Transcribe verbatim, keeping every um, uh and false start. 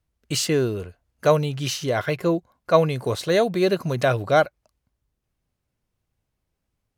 इसोर, गावनि गिसि आखाइखौ गावनि गस्लायाव बे रोखोमै दाहुगार।